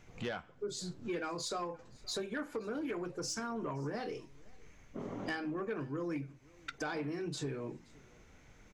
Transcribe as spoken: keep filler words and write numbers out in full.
Yeah. You know, so so you're familiar with the sound already. And we're going to really dive into